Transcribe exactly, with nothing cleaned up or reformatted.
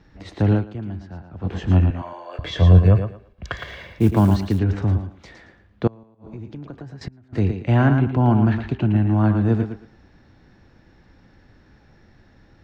Τι το λέω και μέσα από το σημερινό επεισόδιο. Λοιπόν, να συγκεντρωθώ. Το... Η δική μου κατάσταση είναι αυτή. Εάν λοιπόν μέχρι και τον Ιανουάριο δεν